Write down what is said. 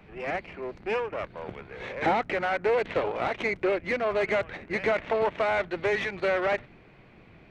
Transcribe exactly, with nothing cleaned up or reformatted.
The actual build-up over there. How can I do it so? I can't do it. You know, they got, you got four or five divisions there, right?